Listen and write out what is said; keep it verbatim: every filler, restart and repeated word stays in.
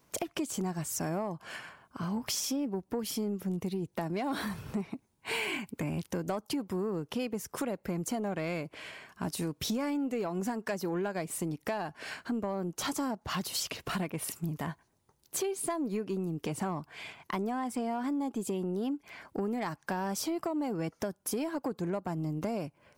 짧게 지나갔어요. 아, 혹시 못 보신 분들이 있다면 네, 또 너튜브 케이비에스 쿨 에프엠 채널에 아주 비하인드 영상까지 올라가 있으니까 한번 찾아봐 주시길 바라겠습니다. 칠삼육이 님께서 안녕하세요 한나 디제이님. 오늘 아까 실검에 왜 떴지 하고 눌러봤는데